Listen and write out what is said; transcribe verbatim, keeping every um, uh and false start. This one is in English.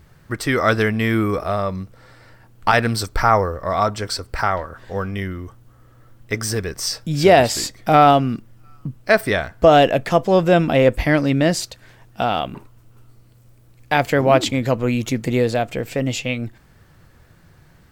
Number two, are there new um, items of power or objects of power or new exhibits? So yes. Um, F yeah. But a couple of them I apparently missed. Um, after watching a couple of YouTube videos after finishing